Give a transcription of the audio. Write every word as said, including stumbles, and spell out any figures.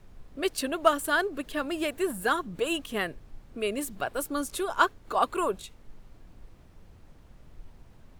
مےٚ چھنہٕ باسان بہٕ كھیمہٕ ییتہِ زانٛہہ بییہِ كھٮ۪ن۔ میٲنس بتس منٛز چھ اکھ کاکروچ۔